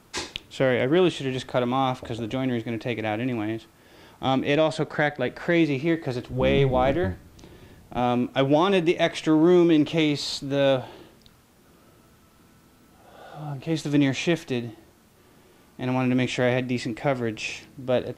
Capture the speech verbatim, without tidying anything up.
Sorry, I really should have just cut them off because the joinery is going to take it out anyways. Um, it also cracked like crazy here because it's way wider. Um, I wanted the extra room in case the in case the veneer shifted, and I wanted to make sure I had decent coverage. But at